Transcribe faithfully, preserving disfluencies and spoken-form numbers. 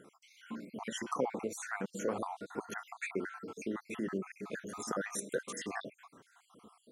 she called his friends for help with what she was doing and decided that she